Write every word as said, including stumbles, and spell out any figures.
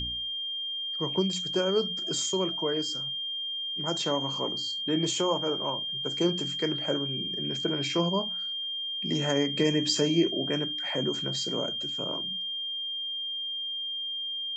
ما كنتش بتعرض الصوره الكويسه، ما حدش يعرفها خالص. لان الشهره فعلا، اه انت اتكلمت في جانب حلو، ان إن فعلا الشهره ليها جانب سيء وجانب حلو في نفس الوقت. ف